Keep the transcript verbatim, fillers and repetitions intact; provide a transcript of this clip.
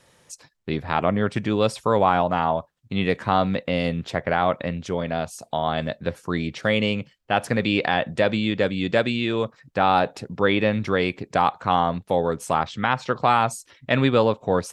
that you've had on your to-do list for a while now. You need to come and check it out and join us on the free training. That's going to be at www.bradendrake.com forward slash masterclass. And we will, of course,